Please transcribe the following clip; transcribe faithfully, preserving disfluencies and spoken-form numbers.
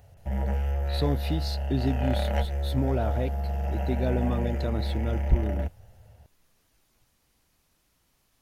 Son fils Eusebiusz Smolarek est également international polonais.